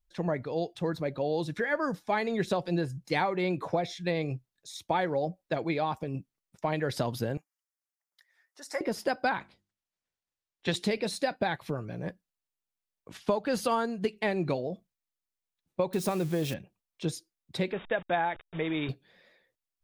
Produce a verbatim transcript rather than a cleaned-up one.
toward my goal, towards my goals. If you're ever finding yourself in this doubting, questioning spiral that we often find ourselves in, just take a step back. Just take a step back for a minute. Focus on the end goal. Focus on the vision. Just take a step back, maybe